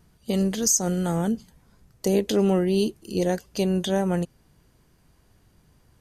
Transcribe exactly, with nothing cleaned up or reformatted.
என்று சொன்னான். தேற்றுமொழி இறக்கின்ற மணி.